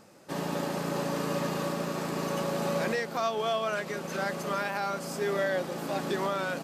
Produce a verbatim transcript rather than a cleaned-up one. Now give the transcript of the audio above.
I need to call Will when I get back to my house, see where the fuck he went.